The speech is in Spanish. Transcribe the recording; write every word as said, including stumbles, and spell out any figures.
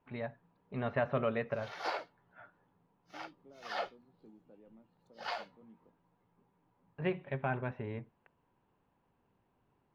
amplia y no sea solo letras. Sí, claro, entonces te gustaría más que fuera sinfónico. Sí, es algo así.